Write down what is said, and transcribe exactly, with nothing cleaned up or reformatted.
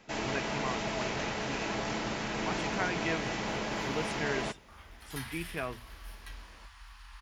that came out in twenty nineteen. Why don't you kind of give the listeners some details